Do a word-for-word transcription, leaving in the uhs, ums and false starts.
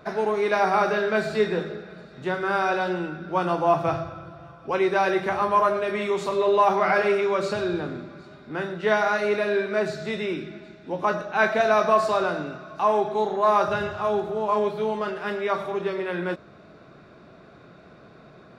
يحضر إلى هذا المسجد جمالا ونظافة. ولذلك أمر النبي صلى الله عليه وسلم من جاء إلى المسجد وقد أكل بصلا أو كراثا أو ثوما أن يخرج من المسجد.